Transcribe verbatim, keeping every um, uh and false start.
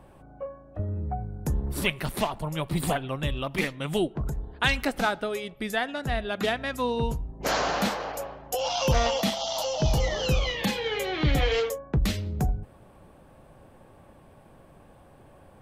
Si è incazzato il mio pisello nella B M W. Ha incastrato il pisello nella B M W.